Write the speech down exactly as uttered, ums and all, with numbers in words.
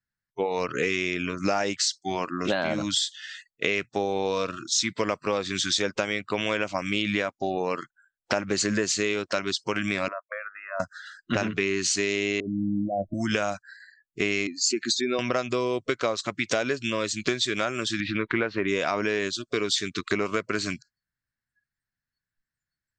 por eh, los likes, por los Claro. views, eh, por sí, por la aprobación social también como de la familia, por tal vez el deseo, tal vez por el miedo a la pérdida, tal Ujú. vez eh, la gula. Eh, sé que estoy nombrando pecados capitales, no es intencional, no estoy diciendo que la serie hable de eso, pero siento que lo representa.